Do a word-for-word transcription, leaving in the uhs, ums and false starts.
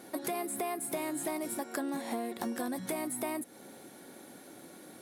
Dance, dance, dance, and it's not gonna hurt. I'm gonna dance, dance.